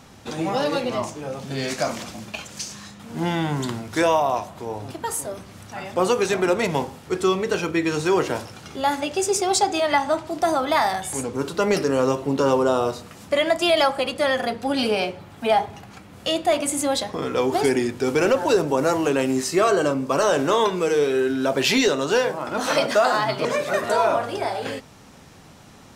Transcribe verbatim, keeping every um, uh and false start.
¿Vos de cuál querés? De Carlos. Mmm, qué asco. ¿Qué pasó? Pasó que siempre lo mismo. Estas dos mitas yo pedí queso cebolla. Las de queso y cebolla tienen las dos puntas dobladas. Bueno, pero tú también tenés las dos puntas dobladas. Pero no tiene el agujerito del repulgue. Mirá, esta de queso y cebolla. El agujerito. ¿Ves? Pero no pueden ponerle la inicial a la empanada, el nombre, el apellido, no sé. No, no, Ay, no dale, está todo mordida ahí.